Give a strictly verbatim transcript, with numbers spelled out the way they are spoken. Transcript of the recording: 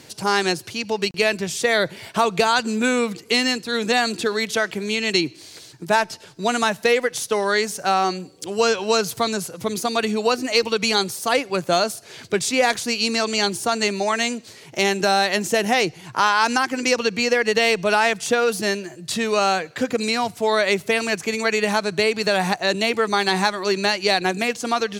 time as people began to share how God moved in and through them to reach our community. In fact, one of my favorite stories um, was, was from this from somebody who wasn't able to be on site with us, but she actually emailed me on Sunday morning and uh, and said, hey, I'm not going to be able to be there today, but I have chosen to uh, cook a meal for a family that's getting ready to have a baby that I, a neighbor of mine I haven't really met yet, and I've made some other